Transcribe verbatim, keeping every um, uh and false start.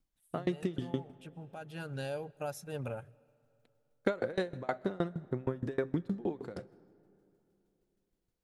Ah, entendi. Dentro, tipo um par de anel pra se lembrar. Cara, é bacana. É uma ideia muito boa, cara.